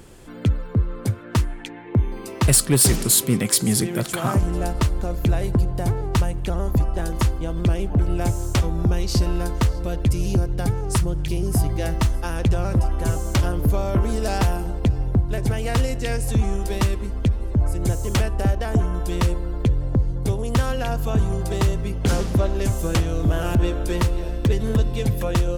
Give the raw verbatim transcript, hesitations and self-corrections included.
Exclusive to spin x music dot com. My confidence, you're my pillar, on my shella, body hotter, smoking cigar, I don't think I'm for real. Let my allegiance to you, baby. See nothing better than you, baby. Going all out for you, baby. I'm falling for you, my baby. Been looking for you.